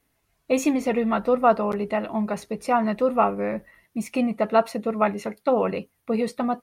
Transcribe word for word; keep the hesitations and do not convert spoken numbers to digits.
Esimese rühma turvatoolidel on ka spetsiaalne turvavöö, mis kinnitab lapse turvaliselt tooli, põhjustamata